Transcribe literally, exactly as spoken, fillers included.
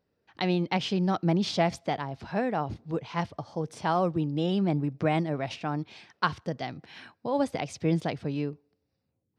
I mean, actually, not many chefs that I've heard of would have a hotel rename and rebrand a restaurant after them. What was the experience like for you?